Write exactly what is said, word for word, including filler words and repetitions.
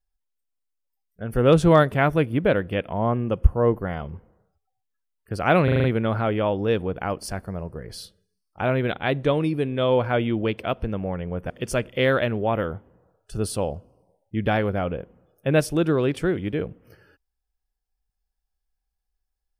And for those who aren't Catholic, you better get on the program. Because I don't even know how y'all live without sacramental grace. I don't even I don't even know how you wake up in the morning with that. It's like air and water to the soul. You die without it. And that's literally true. You do.